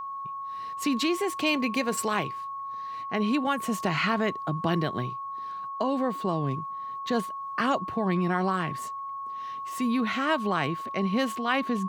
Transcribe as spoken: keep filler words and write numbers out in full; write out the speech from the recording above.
See, Jesus came to give us life, and he wants us to have it abundantly, overflowing, just outpouring in our lives. See, you have life, and his life is